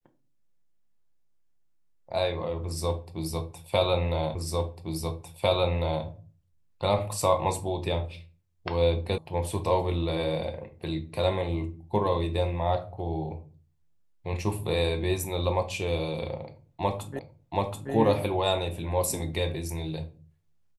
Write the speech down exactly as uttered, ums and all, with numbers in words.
ايوه ايوه، بالظبط بالظبط فعلا، بالظبط بالظبط فعلا. كلامك صح مظبوط يعني. وبجد مبسوط قوي بال... بالكلام الكروي ده معاك و... ونشوف بإذن الله ماتش ماتش ب... ماتش كورة ب... حلوة يعني في المواسم الجاية بإذن الله.